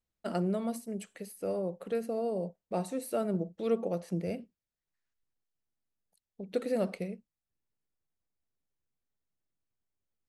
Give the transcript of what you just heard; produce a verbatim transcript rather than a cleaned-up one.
안 넘었으면 좋겠어. 그래서 마술사는 못 부를 것 같은데. 어떻게 생각해?